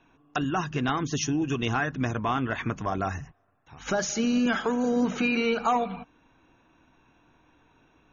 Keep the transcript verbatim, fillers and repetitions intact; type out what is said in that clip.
अल्लाह के नाम से शुरू जो निहायत मेहरबान रहमत वाला है। फसीहू फिल अर्द,